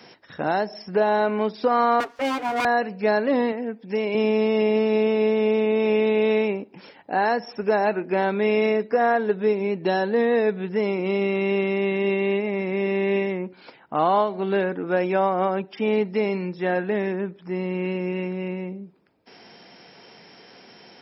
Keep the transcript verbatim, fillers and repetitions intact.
Xəstə musafirlər gəlibdi, əsqər qəmi qəlbi dəlibdi. Ağlır və ya ki dincəlibdi.